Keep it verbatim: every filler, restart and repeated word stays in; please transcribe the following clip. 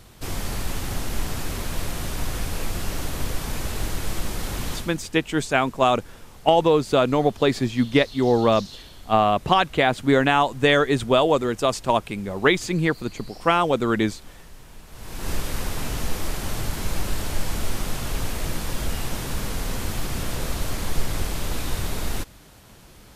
Stitcher, SoundCloud, all those uh, normal places you get your uh, uh, podcasts. We are now there as well, whether it's us talking uh, racing here for the Triple Crown, whether it is